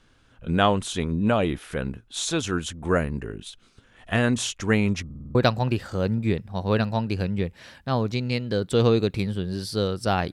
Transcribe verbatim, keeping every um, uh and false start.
announcing knife and scissors grinders and strange 回档框体很远、哦、回档框体很远。那我今天的最后一个停损是设在